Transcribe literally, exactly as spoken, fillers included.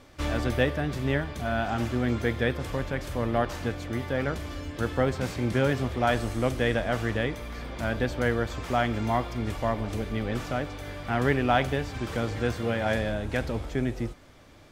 As a data engineer, uh, I'm doing big data projects for a large Dutch retailer. We're processing billions of lines of log data every day. Uh, this way we're supplying the marketing department with new insights. And I really like this because this way I uh, get the opportunity